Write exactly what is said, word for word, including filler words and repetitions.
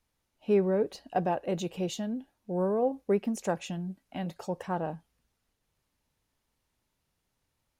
He wrote about education, rural reconstruction and Kolkata.